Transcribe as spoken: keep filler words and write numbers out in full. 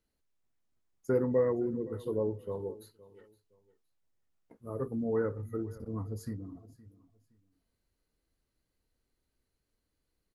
ser un vagabundo que solo abusa a box. Claro, ¿cómo voy a preferir ser un asesino?